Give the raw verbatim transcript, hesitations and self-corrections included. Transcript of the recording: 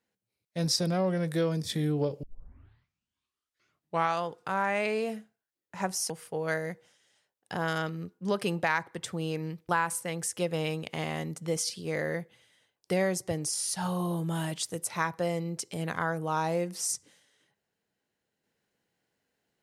And so now we're going to go into what... While I have so for um, looking back between last Thanksgiving and this year, there's been so much that's happened in our lives.